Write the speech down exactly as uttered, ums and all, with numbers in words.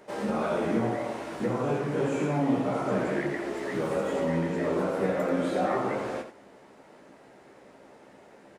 Dans la région, leur réputation partagée, leur façon de vivre la terre à l'usage,